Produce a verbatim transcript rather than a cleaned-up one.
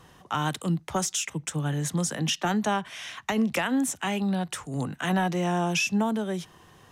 Art und Poststrukturalismus entstand da ein ganz eigener Ton, einer, der schnodderig